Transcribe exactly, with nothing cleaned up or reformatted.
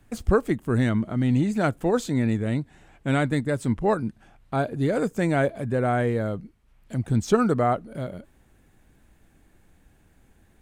It's perfect for him. I mean, he's not forcing anything, and I think that's important. Uh, the other thing I that I uh, am concerned about, uh,